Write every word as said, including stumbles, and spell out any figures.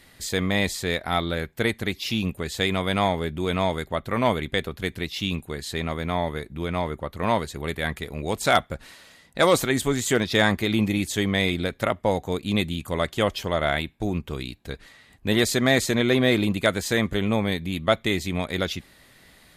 sms al tre tre cinque sei nove nove due nove quattro nove, ripeto tre tre cinque sei nove nove due nove quattro nove, se volete anche un WhatsApp. E a vostra disposizione c'è anche l'indirizzo email tra poco in edicola chiocciola rai punto it. Negli sms e nelle email indicate sempre il nome di battesimo e la città.